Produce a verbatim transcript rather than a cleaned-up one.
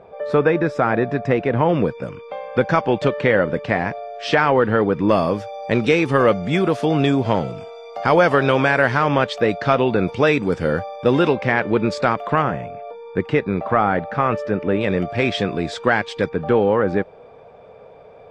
so they decided to take it home with them. The couple took care of the cat, showered her with love, and gave her a beautiful new home. However, no matter how much they cuddled and played with her, the little cat wouldn't stop crying. The kitten cried constantly and impatiently scratched at the door as if